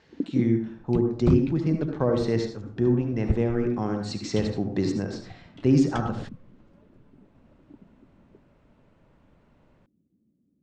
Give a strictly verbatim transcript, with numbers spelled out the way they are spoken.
you who are deep within the process of building their very own successful business. These are the